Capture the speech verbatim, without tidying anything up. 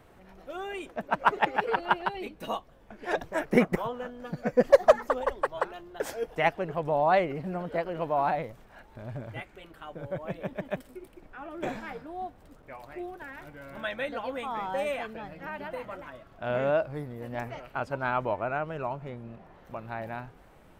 เฮ้ยติ๊กต๊อกติ๊กต๊อกมองนั่นนะสวยต้องมองนั่นนะแจ็คเป็นคาวบอยน้องแจ็คเป็นคาวบอยแจ็คเป็นคาวบอยเอาเราเหลือถ่ายรูปคู่นะทำไมไม่ร้องเพลงเต้เต้บอลไทยเออเฮ้ยนี่ยังไงอาชนาบอกแล้วนะไม่ร้องเพลงบอลไทยนะ